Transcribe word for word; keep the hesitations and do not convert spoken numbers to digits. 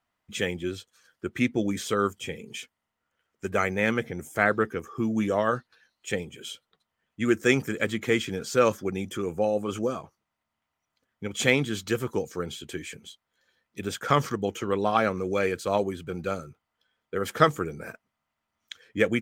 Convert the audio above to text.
changes, the people we serve change. The dynamic and fabric of who we are changes. You would think that education itself would need to evolve as well. You know, change is difficult for institutions. It is comfortable to rely on the way it's always been done. There is comfort in that. Yet we